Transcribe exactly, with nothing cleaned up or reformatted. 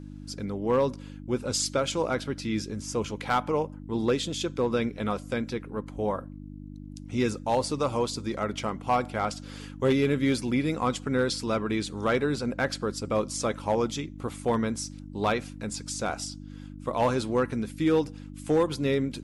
in the world with a special expertise in social capital, relationship building, and authentic rapport. He is also the host of the Art of Charm podcast, where he interviews leading entrepreneurs, celebrities, writers, and experts about psychology, performance, life, and success. For all his work in the field, Forbes named